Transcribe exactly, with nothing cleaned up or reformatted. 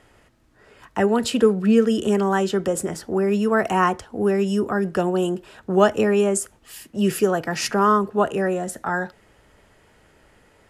I want you to really analyze your business, where you are at, where you are going, what areas you feel like are strong, what areas are